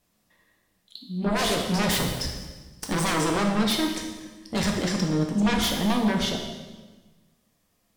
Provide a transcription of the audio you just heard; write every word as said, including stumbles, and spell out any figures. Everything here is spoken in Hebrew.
מושת. מושת. אז זה לא מושת? איך את אומרת את זה? מושה, אני מושה.